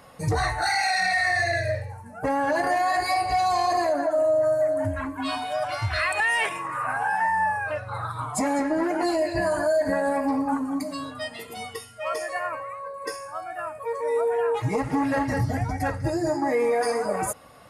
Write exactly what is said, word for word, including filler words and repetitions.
ये बुलंद हरकत में